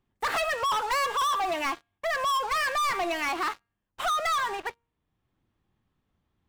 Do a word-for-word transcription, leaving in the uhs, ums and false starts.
จะให้มันมองหน้าพ่อมันยังไงให้มันมองหน้าแม่มันยังไงคะพ่อแม่มันมี